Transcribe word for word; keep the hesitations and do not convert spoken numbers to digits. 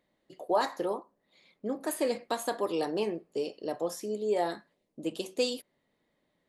Y cuatro, nunca se les pasa por la mente la posibilidad de que este hijo